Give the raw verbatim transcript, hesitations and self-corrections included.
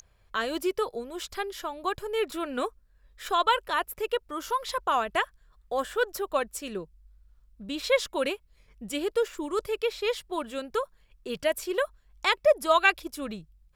আয়োজিত অনুষ্ঠান সংগঠনের জন্য সবার কাছ থেকে প্রশংসা পাওয়াটা অসহ্যকর ছিল, বিশেষ করে যেহেতু শুরু থেকে শেষ পর্যন্ত এটা ছিল একটা জগাখিচুড়ি।